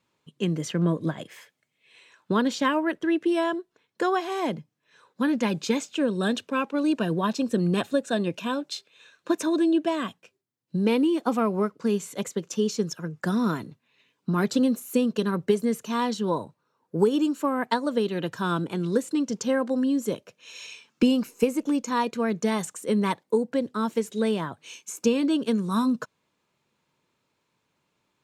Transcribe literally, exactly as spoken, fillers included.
in this remote life. Want to shower at three p.m.? Go ahead. Want to digest your lunch properly by watching some Netflix on your couch? What's holding you back? Many of our workplace expectations are gone, marching in sync in our business casual, waiting for our elevator to come and listening to terrible music, being physically tied to our desks in that open office layout, standing in long